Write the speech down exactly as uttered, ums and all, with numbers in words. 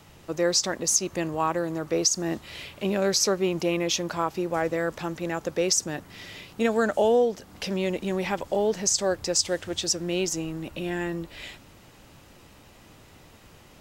They're starting to seep in water in their basement, and you know they're serving Danish and coffee while they're pumping out the basement. You know, we're an old community. You know, we have old historic district, which is amazing, and